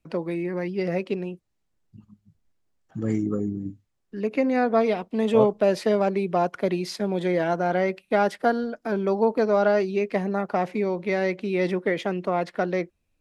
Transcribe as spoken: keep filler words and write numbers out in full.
तो गई है भाई, ये है कि नहीं? वही वही वही। लेकिन यार भाई, आपने जो और पैसे वाली बात करी, इससे मुझे याद आ रहा है कि आजकल अ, लोगों के द्वारा ये कहना काफी हो गया है कि एजुकेशन तो आजकल एक